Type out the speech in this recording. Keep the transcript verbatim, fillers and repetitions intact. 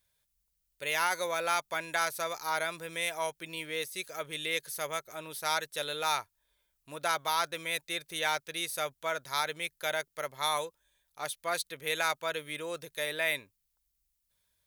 प्रयागवला पण्डासभ आरम्भमे औपनिवेशिक अभिलेखसभक अनुसार चललाह, मुदा बादमे तीर्थयात्रीसभपर धार्मिक करक प्रभाव स्पष्ट भेला पर विरोध कयलनि।